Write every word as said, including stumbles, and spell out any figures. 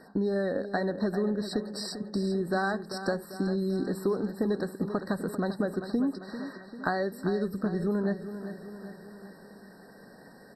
mir eine Person geschickt, die sagt, dass sie es so empfindet, dass im Podcast es manchmal so klingt, als wäre Supervision in der